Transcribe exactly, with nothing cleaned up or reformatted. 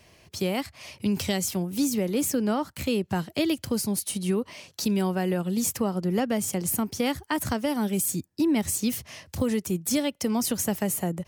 Pierre, une création visuelle et sonore créée par Electroson Studio qui met en valeur l'histoire de l'abbatiale Saint-Pierre à travers un récit immersif projeté directement sur sa façade.